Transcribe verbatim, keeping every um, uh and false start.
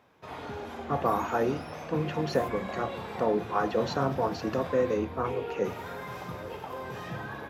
阿爸喺東涌石門甲道買左三磅士多啤梨返屋企